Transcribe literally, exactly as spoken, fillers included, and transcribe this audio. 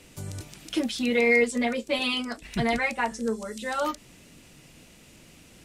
computers and everything, whenever I got to the wardrobe,